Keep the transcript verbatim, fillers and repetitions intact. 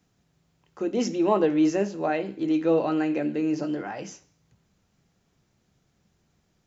Could this be one of the reasons why illegal online gambling is on the rise